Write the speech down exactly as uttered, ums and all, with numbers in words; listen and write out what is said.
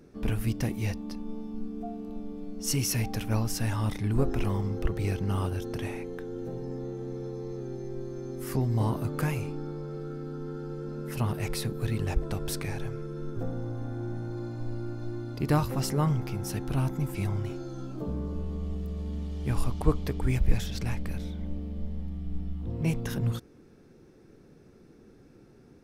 Pravita eet, sê sy terwyl sy haar loopraam probeer nader trek. Voel ma okay? Vra ek so oor die laptopskerm. Die dag was lank en sy praat nie veel nie. Jou gekookte kweepiers is lekker. Net genoeg